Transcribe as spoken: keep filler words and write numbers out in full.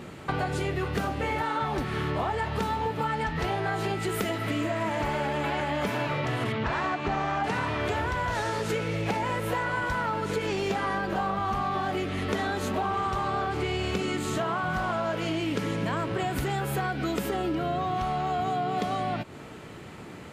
Tive o campeão, olha como vale a pena a gente ser fiel. Agora cante, exalte, adore, transborde e chore na presença do Senhor.